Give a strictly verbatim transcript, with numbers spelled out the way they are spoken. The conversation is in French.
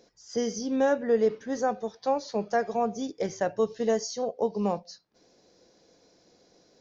Ses immeubles les plus importants sont agrandis et sa population augmente.